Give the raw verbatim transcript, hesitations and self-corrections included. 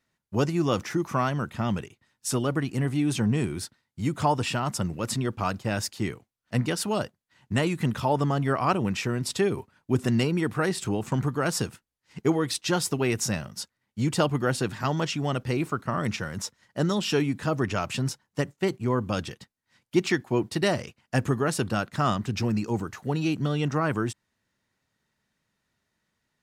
Whether you love true crime or comedy, celebrity interviews or news, you call the shots on what's in your podcast queue. And guess what? Now you can call them on your auto insurance too with the Name Your Price tool from Progressive. It works just the way it sounds. You tell Progressive how much you want to pay for car insurance, and they'll show you coverage options that fit your budget. Get your quote today at Progressive dot com to join the over twenty-eight million drivers.